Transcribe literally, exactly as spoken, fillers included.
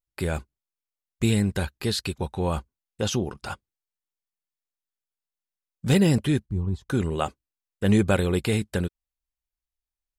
kaikkea, pientä, keskikokoa ja suurta. Veneen tyyppi oli Skylla, ja Nyberg oli kehittänyt